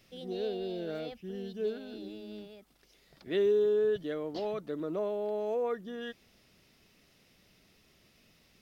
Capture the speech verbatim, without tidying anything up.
не підет. Видел воды многие.